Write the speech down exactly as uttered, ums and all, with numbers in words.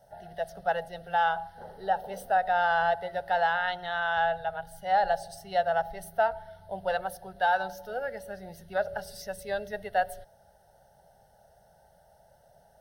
Activitats com, per exemple, la festa que té lloc cada any a la Mercè, a l'associat a la festa, on podem escoltar totes aquestes iniciatives, associacions i entitats